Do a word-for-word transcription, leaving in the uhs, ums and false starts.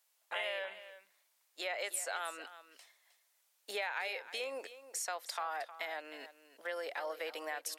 And yeah, it's um, yeah, I being self-taught and really elevating that